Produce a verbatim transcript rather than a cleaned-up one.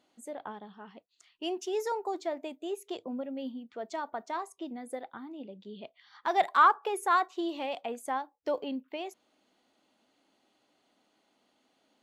नजर आ रहा है। इन चीजों को चलते तीस की उम्र में ही त्वचा पचास की नजर आने लगी है। अगर आपके साथ ही है ऐसा तो इन फेस